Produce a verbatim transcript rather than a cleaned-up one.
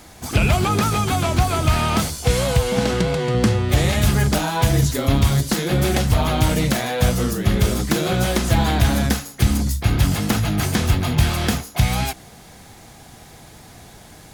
La, la, la, la, la, la, la, la, la. Everybody's going to the party, have a real good time.